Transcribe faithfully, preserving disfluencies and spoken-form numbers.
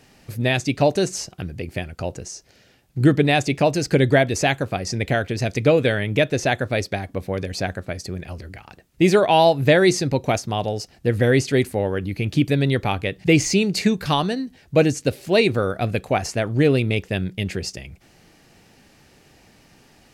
of nasty cultists. I'm a big fan of cultists. A group of nasty cultists could have grabbed a sacrifice, and the characters have to go there and get the sacrifice back before they're sacrificed to an elder god. These are all very simple quest models. They're very straightforward. You can keep them in your pocket. They seem too common, but it's the flavor of the quest that really make them interesting.